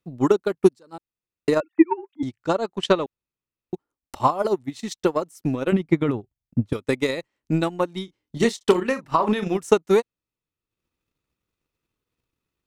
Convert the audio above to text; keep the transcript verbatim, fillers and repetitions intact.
ಬುಡಕಟ್ಟು ಜನಾಂಗದಲ್ಲಿರೋ ಈ ಕರಕುಶಲ ಬಹಳ ವಿಶಿಷ್ಟವಾದ ಸ್ಮರಣಿಕೆಗಳು. ಜೊತೆಗೆ ನಮ್ಮಲ್ಲಿ ಎಷ್ಟೊಳ್ಳೆ ಭಾವನೆ ಮೂಡ್ಸತ್ವೆ.